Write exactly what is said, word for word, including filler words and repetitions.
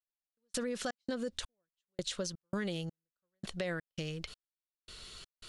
It was the reflection of the torch which was burning in the Corinth barricade.